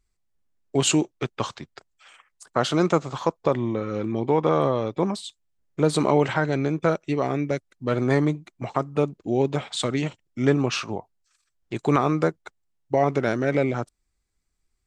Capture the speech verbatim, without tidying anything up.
وسوء التخطيط. فعشان انت تتخطى ال- الموضوع ده يا توماس، لازم اول حاجة ان انت يبقى عندك برنامج محدد واضح صريح للمشروع. يكون عندك بعض العمالة اللي